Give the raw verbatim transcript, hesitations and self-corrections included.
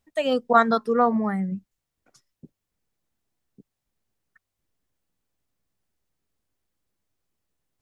que cuando tú lo mueves.